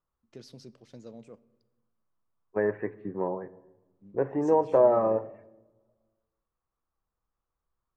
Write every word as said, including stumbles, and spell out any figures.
quelles sont ses prochaines aventures. Ouais, effectivement, oui. Bah, C'est sinon, difficile de... t'as,